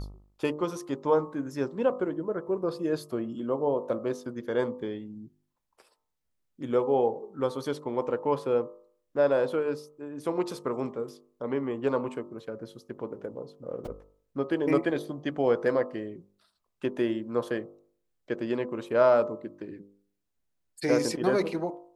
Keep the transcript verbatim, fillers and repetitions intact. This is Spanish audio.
Que hay cosas que tú antes decías, mira, pero yo me recuerdo así esto, y, y luego tal vez es diferente, y, y luego lo asocias con otra cosa. Nada, nada, eso es, eh, son muchas preguntas. A mí me llena mucho de curiosidad de esos tipos de temas, la verdad. ¿No tiene, no Sí, tienes un tipo de tema que, que te, no sé, que te llene de curiosidad o que te, te haga sí, si sentir no me eso? equivoco.